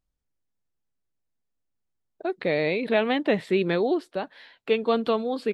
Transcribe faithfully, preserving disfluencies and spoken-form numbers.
Ok, realmente sí, me gusta que en cuanto a música,